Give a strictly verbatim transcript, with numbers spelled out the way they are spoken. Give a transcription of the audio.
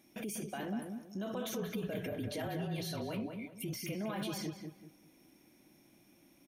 participant no pot sortir per trepitjar la línia següent fins que no hagi sentit